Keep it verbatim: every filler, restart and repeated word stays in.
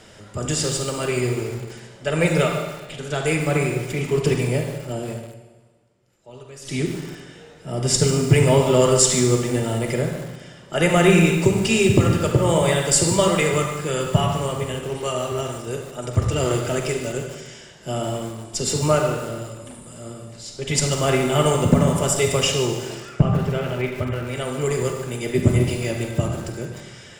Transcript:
பஞ்சு சார் சொன்ன மாதிரி தர்மேந்திரா கிட்டத்தட்ட அதே மாதிரி ஃபீல் கொடுத்துருக்கீங்க. All the best to you. This will bring all the laurels to you அப்படின்னு நான் நினைக்கிறேன். அதே மாதிரி கும்கி படத்துக்கு அப்புறம் எனக்கு சுகுமாருடைய ஒர்க் பார்க்கணும் அப்படின்னு எனக்கு ரொம்ப ஆவலாக இருந்தது. அந்த படத்தில் அவர் கலக்கியிருந்தார். ஸோ சுகுமார் வெற்றி சொன்ன மாதிரி நானும் அந்த படம் ஃபர்ஸ்ட் டே ஃபர்ஸ்ட் ஷோ பார்க்குறதுக்காக நான் வெயிட் பண்ணுறேன். மெயினாக உங்களுடைய ஒர்க் நீங்கள் எப்படி பண்ணியிருக்கீங்க அப்படின்னு பார்க்குறதுக்கு.